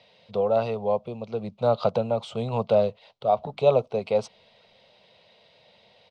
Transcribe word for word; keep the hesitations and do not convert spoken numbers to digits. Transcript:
दौड़ा है वहाँ पे मतलब इतना खतरनाक स्विंग होता है, तो आपको क्या लगता है कैसे?